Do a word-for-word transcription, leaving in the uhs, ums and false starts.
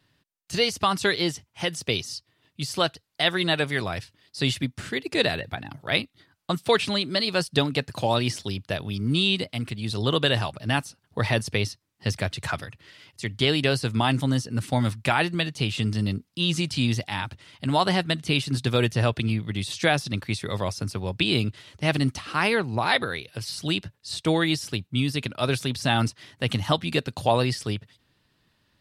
Today's sponsor is Headspace. You slept every night of your life, so you should be pretty good at it by now, right? Unfortunately, many of us don't get the quality sleep that we need and could use a little bit of help, and that's where Headspace has got you covered. It's your daily dose of mindfulness in the form of guided meditations in an easy-to-use app. And while they have meditations devoted to helping you reduce stress and increase your overall sense of well-being, they have an entire library of sleep stories, sleep music, and other sleep sounds that can help you get the quality sleep